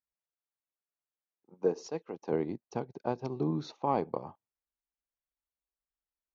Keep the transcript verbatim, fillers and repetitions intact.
The secretary tugged at a loose fibre.